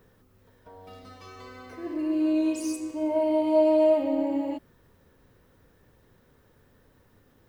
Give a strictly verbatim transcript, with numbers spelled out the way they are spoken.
Christe.